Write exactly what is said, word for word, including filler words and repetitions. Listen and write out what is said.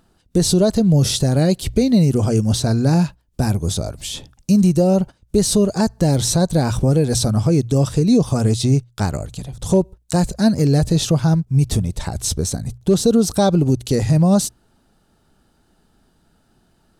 به صورت مشترک بین نیروهای مسلح برگزار میشه. این دیدار به سرعت در صدر اخبار رسانه‌های داخلی و خارجی قرار گرفت. خب قطعاً علتش رو هم میتونید حدس بزنید. دو سه روز قبل بود که حماس